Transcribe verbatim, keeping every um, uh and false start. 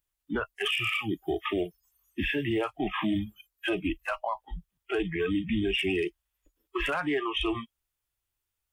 na esusu nkofo ise de yakofu sabi yakwa ku pedua ni bi na so ye usade no so